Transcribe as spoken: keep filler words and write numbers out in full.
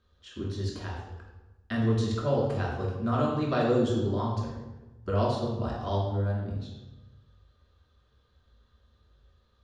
which is Catholic, and which is called Catholic not only by those who belong to her, but also by all her enemies.